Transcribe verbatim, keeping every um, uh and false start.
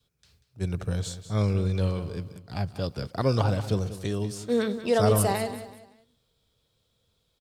been depressed. I don't really know if I felt that. I don't know how that feeling feels. Mm-hmm. You don't so get sad?